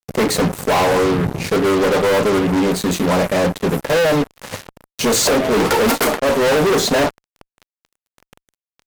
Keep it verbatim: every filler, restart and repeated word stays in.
take some flour, sugar, whatever other ingredients you want to add to the pan. Just simply place the cover over, snap